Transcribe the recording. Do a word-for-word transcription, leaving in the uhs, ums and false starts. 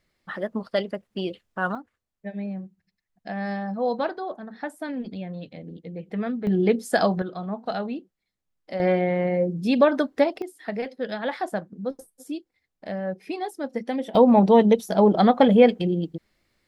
وحاجات مختلفة كتير، فاهمة؟ تمام. آه هو برضو انا حاسه إن يعني ال- الاهتمام باللبس او بالاناقه قوي، آه دي برضو بتعكس حاجات في- على حسب. بصي، آه في ناس ما بتهتمش او موضوع اللبس او الاناقه اللي هي